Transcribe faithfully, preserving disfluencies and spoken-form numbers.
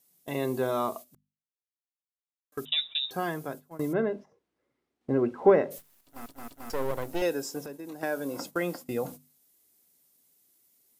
and uh, for time, about twenty minutes, and it would quit. So what I did is, since I didn't have any spring steel,